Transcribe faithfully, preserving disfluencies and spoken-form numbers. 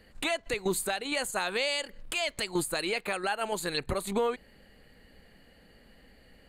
¿Qué te gustaría saber? ¿Qué te gustaría que habláramos en el próximo video?